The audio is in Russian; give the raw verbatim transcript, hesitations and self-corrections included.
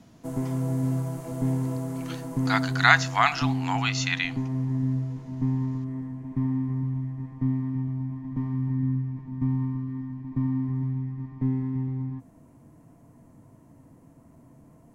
Как играть в Angel новые серии.